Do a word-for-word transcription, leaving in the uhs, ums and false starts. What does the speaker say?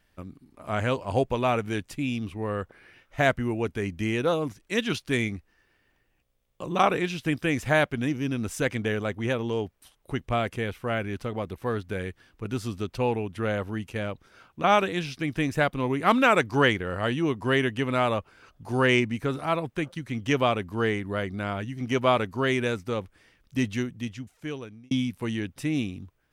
Um, I, ho- I hope a lot of their teams were happy with what they did. Uh, interesting, a lot of interesting things happened even in the secondary. Like we had a little quick podcast Friday to talk about the first day, but this is the total draft recap. A lot of interesting things happened over the week. I'm not a grader. Are you a grader giving out a grade? Because I don't think you can give out a grade right now. You can give out a grade as the did you did you feel a need for your team?